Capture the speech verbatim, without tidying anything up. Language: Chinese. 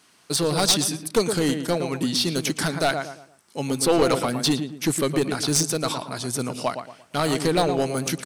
的时候，它其实更可以跟我们理性的去看待我们周围的环境，去分辨哪些是真的好，哪些真的坏，然后也可以让我们去